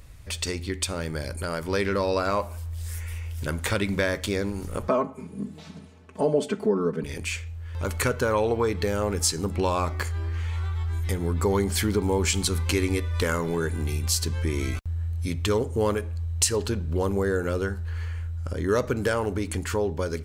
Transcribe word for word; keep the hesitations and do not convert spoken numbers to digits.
to take your time at. Now I've laid it all out and I'm cutting back in about almost a quarter of an inch. I've cut that all the way down, it's in the block, and we're going through the motions of getting it down where it needs to be. You don't want it tilted one way or another. Uh, your up and down will be controlled by the